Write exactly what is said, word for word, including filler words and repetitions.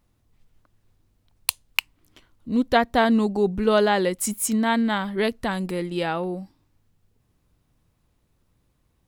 Nutata nogo blɔ la le titina na rectangeliawo.